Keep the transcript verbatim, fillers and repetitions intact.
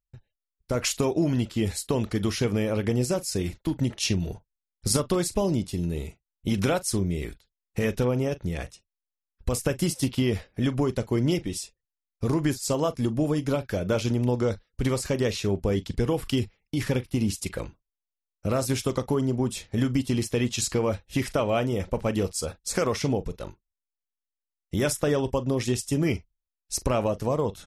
Так что умники с тонкой душевной организацией тут ни к чему. Зато исполнительные и драться умеют, этого не отнять. По статистике, любой такой непись рубит в салат любого игрока, даже немного превосходящего по экипировке и характеристикам. Разве что какой-нибудь любитель исторического фехтования попадется с хорошим опытом. Я стоял у подножья стены, справа от ворот,